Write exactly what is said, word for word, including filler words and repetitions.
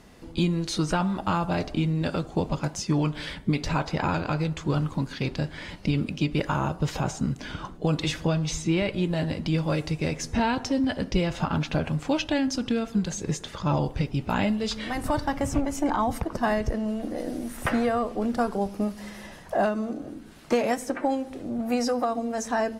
in Zusammenarbeit, in äh, Kooperation mit H T A-Agenturen konkrete, dem G B A, befassen. Und ich freue mich sehr, Ihnen die heutige Expertin der Veranstaltung vorstellen zu dürfen. Das ist Frau Peggy Beinlich. Mein Vortrag ist so ein bisschen aufgeteilt in, in vier Untergruppen. Ähm, der erste Punkt, wieso, warum, weshalb